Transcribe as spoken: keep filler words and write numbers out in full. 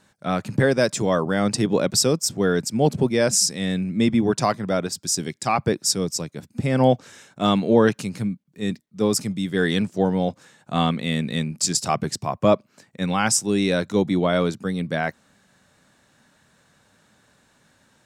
Uh, compare that to our roundtable episodes where it's multiple guests and maybe we're talking about a specific topic, so it's like a panel, um, or it can com- it, those can be very informal um, and, and just topics pop up. And lastly, uh, Go B Y O is bringing back